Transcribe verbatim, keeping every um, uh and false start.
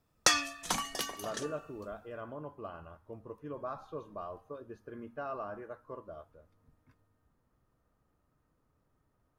La velatura era monoplana, con profilo basso a sbalzo ed estremità alari raccordate.